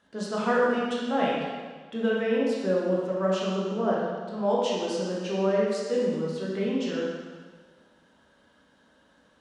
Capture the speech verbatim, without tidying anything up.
Does the heart leap tonight? Do the veins fill with the rush of the blood, tumultuous in the joy of stimulus or danger?